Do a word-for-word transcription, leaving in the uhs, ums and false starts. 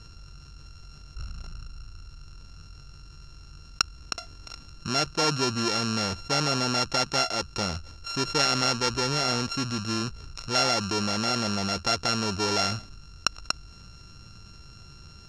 Nata dzeɖi ene ƒe nɔnɔmetata etɔ̃ si ƒe amadede nye aŋutiɖiɖi la le dome na nɔnɔmetata nogo la.